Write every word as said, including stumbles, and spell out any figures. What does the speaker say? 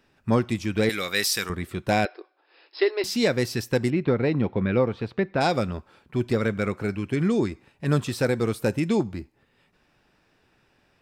molti giudei lo avessero rifiutato. Se il Messia avesse stabilito il regno come loro si aspettavano, tutti avrebbero creduto in lui e non ci sarebbero stati dubbi.